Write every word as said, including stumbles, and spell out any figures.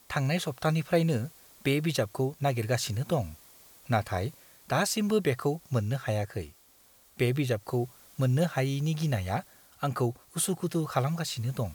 थांनाय सप्तानिफ्रायनो बे बिजाबखौ नागिरगासिनो दं, नाथाय दासिमबो बेखौ मोननो हायाखै। बे बिजाबखौ मोन्नो हायैनि गिनाया आंखौ उसु-खुथु खालामगासिनो दं।